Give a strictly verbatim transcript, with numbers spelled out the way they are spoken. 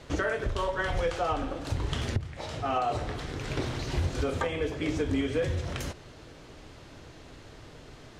Started the program with um, uh, the famous piece of music.